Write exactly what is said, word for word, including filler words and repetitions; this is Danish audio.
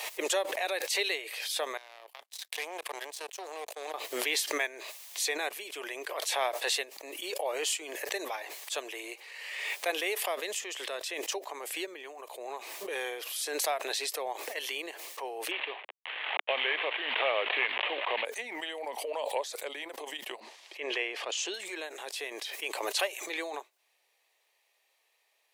Jamen så er der et tillæg, som er ret klingende på den anden side, to hundrede kroner, hvis man sender et videolink og tager patienten i øjesyn af den vej som læge. Der er en læge fra Vendsyssel, der har tjent to komma fire millioner kroner øh, siden starten af sidste år, alene på video. Og en læge fra Fyn har tjent to komma en millioner kroner, også alene på video. En læge fra Sydjylland har tjent en komma tre millioner.